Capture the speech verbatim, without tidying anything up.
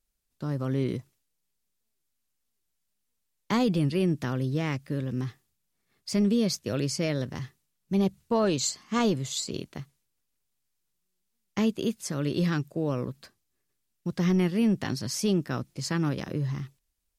Toivo Lyy. Äidin rinta oli jääkylmä. Sen viesti oli selvä. Mene pois, häivy siitä. Äiti itse oli ihan kuollut, mutta hänen rintansa sinkautti sanoja yhä.